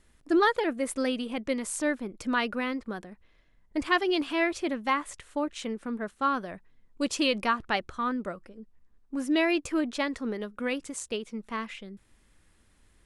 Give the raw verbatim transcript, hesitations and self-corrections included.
The mother of this lady had been a servant to my grandmother, and having inherited a vast fortune from her father, which he had got by pawnbroking, was married to a gentleman of great estate and fashion.